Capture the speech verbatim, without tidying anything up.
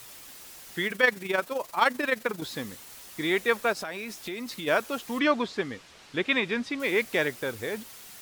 feedback दिया तो art director गुस्से में, क्रिएटिव का साइज चेंज किया तो स्टूडियो गुस्से में, लेकिन एजेंसी में एक कैरेक्टर है